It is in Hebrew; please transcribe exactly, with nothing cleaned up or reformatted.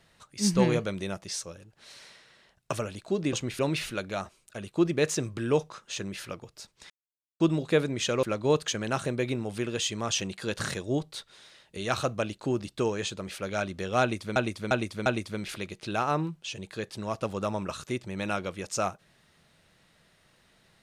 היסטוריה mm-hmm. במדינת ישראל. אבל הליכוד היא לא מפלגה. הליכוד היא בעצם בלוק של מפלגות. הליכוד מורכבת משלוש מפלגות, כשמנחם בגין מוביל רשימה שנקראת חירות, יחד בליכוד איתו יש את המפלגה הליברלית ומלית ומלית ומלית ומפלגת לעם, שנקראת תנועת עבודה ממלכתית, ממנה אגב יצא